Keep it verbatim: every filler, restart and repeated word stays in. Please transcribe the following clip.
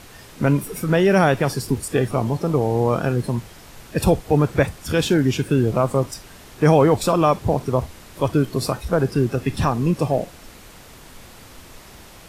Men för mig är det här ett ganska stort steg framåt ändå, och är liksom ett hopp om ett bättre tjugo tjugofyra, för att det har ju också alla parter varit, varit ute och sagt väldigt tydligt att vi kan inte ha